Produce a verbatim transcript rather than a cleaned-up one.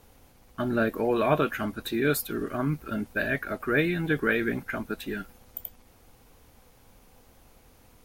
Unlike all other trumpeters, the rump and back are grey in the grey-winged trumpeter.